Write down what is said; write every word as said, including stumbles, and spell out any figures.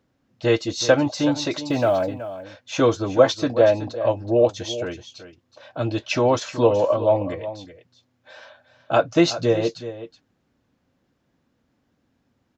dated seventeen sixty-nine, shows the western end of Water Street and the Chores flow along it. At this date,